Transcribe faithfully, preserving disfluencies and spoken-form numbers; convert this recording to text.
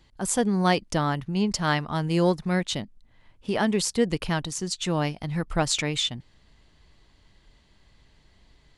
A sudden light dawned meantime on the old merchant. He understood the Countess's joy and her prostration.